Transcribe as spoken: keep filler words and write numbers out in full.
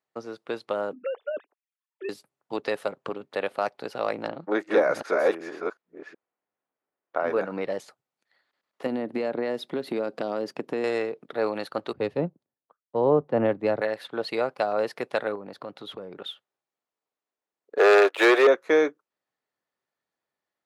Entonces, pues va, va a estar pues, putefa- putrefacto esa vaina, ¿no? Uy, qué asco. Ay, eso, eso, Bueno, paila. mira esto. Tener diarrea explosiva cada vez que te reúnes con tu jefe o tener diarrea explosiva cada vez que te reúnes con tus suegros. Eh, yo diría que